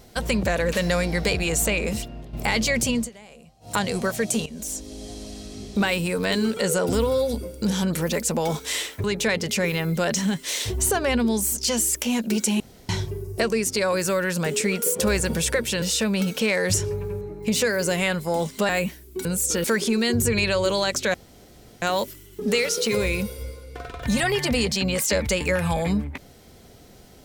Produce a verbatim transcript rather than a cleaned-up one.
Nothing better than knowing your baby is safe. Add your teen today on Uber for Teens. My human is a little unpredictable. We tried to train him, but some animals just can't be tamed. At least he always orders my treats, toys, and prescriptions to show me he cares. He sure is a handful, but I... For humans who need a little extra help, there's Chewy. You don't need to be a genius to update your home.